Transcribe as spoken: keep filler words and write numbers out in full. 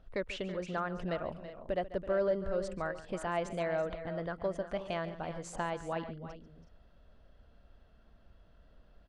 description was non-committal, but at the Berlin postmark his eyes narrowed and the knuckles of the hand by his side whitened.